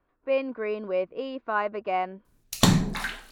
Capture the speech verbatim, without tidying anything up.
Spin green with e five again.